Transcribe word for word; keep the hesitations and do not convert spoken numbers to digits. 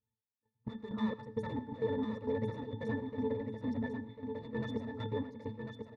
Nähtiin aamuisesti sademykkyn ajelun mahdollisesti saada pesän, pesän, pesän, pesän, pesän, pesän, pesän, pesän, pesän, pesän, pesän, pesän, pesän, pesän, pesän, pesän,